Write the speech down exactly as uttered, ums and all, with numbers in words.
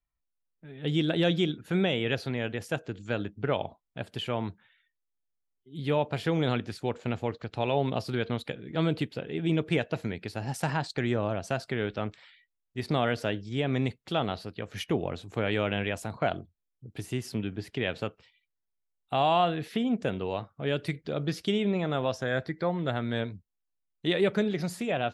jag gillar, jag gillar, för mig resonerar det sättet väldigt bra, eftersom jag personligen har lite svårt för när folk ska tala om, alltså du vet, de ska, ja men typ så här, in och peta för mycket, så här, så här ska du göra, så här ska du, utan det är snarare så här, ge mig nycklarna så att jag förstår, så får jag göra den resan själv. Precis som du beskrev. Så att, ja, det är fint ändå. Och jag tyckte, beskrivningarna var så här, jag tyckte om det här med, jag, jag kunde liksom se det här